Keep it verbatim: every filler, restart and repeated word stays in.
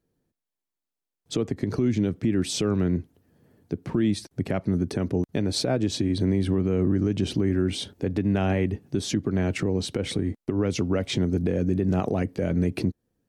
So at the conclusion of Peter's sermon, the priest, the captain of the temple, and the Sadducees, and these were the religious leaders that denied the supernatural, especially the resurrection of the dead. They did not like that, and they con-